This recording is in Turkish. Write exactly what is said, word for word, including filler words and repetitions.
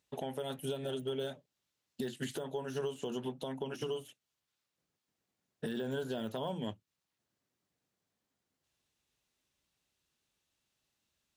konferans düzenleriz böyle. Geçmişten konuşuruz, çocukluktan konuşuruz. Eğleniriz yani, tamam mı?